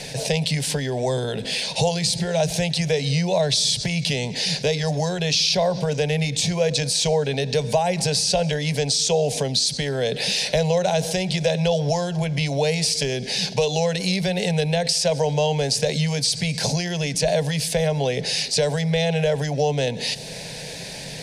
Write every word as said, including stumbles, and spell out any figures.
Thank you for your word. Holy Spirit, I thank you that you are speaking, that your word is sharper than any two-edged sword, and it divides asunder even soul from spirit. And Lord, I thank you that no word would be wasted, but Lord, even in the next several moments, that you would speak clearly to every family, to every man and every woman.